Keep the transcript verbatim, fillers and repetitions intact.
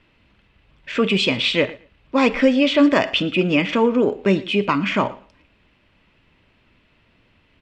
数据显示，外科医生的平均年收入位居榜首。